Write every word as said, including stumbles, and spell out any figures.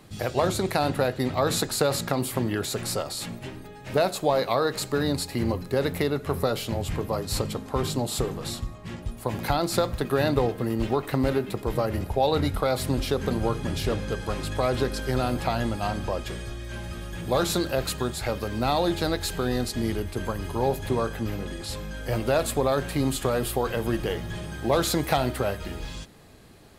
At Larson Contracting, our success comes from your success. That's why our experienced team of dedicated professionals provides such a personal service. From concept to grand opening, we're committed to providing quality craftsmanship and workmanship that brings projects in on time and on budget. Larson experts have the knowledge and experience needed to bring growth to our communities. And that's what our team strives for every day. Larson Contracting.